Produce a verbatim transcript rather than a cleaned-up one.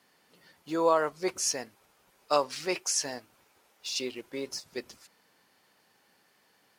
"You are a vixen, a vixen," she repeats with vehemence.